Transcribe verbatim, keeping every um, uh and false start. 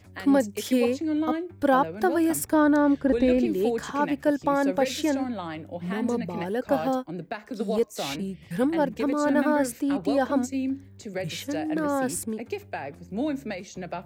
मध्ये अप्राप्तवयस्कानां कृते लेखाविकल्पान् पश्यन् मम बालकः यत् शीघ्रं वर्धमानः अस्ति इति अहं विषण्णा अस्मि।